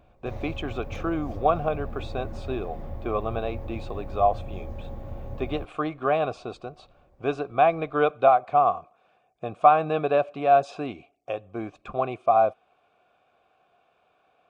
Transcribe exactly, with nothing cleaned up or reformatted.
that features a true one hundred percent seal to eliminate diesel exhaust fumes. To get free grant assistance, visit magna grip dot com and find them at F D I C at booth twenty-five.